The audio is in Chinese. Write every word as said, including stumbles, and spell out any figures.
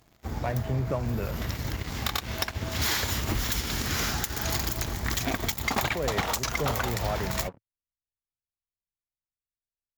蛮轻松的。会，跟我去花莲差不多。